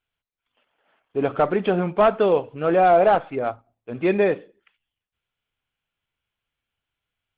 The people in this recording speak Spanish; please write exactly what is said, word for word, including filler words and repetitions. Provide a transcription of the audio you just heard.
de los caprichos de un pato no le haga gracia, ¿entiendes?